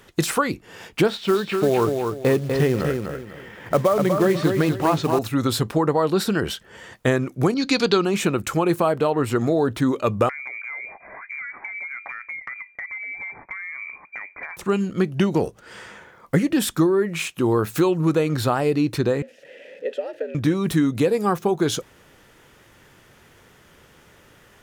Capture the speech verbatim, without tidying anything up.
It's free. Just search, search for, for Ed, Ed Taylor. Taylor. Abounding Grace is made possible through the support of our listeners. And when you give a donation of twenty-five dollars or more to Abounding Catherine McDougall, are you discouraged or filled with anxiety today? It's often due to getting our focus